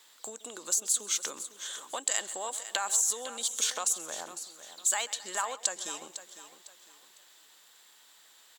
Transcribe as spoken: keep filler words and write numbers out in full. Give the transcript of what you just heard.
guten Gewissens zustimmen. Und der Entwurf darf so nicht beschlossen werden. Seid laut dagegen.